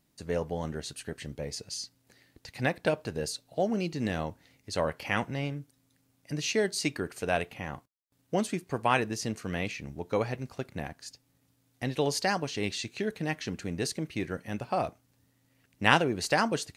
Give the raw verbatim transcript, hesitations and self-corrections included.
It's available under a subscription basis. To connect up to this, all we need to know is our account name and the shared secret for that account. Once we've provided this information, we'll go ahead and click Next, and it'll establish a secure connection between this computer and the hub. Now that we've established the